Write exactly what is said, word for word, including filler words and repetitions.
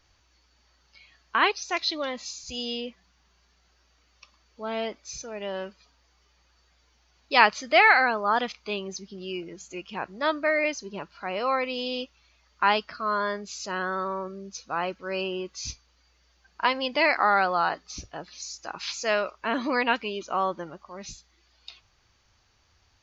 I just actually want to see what sort of... Yeah, so there are a lot of things we can use. We can have numbers, we can have priority, icons, sound, vibrate. I mean, there are a lot of stuff. So uh, we're not going to use all of them, of course.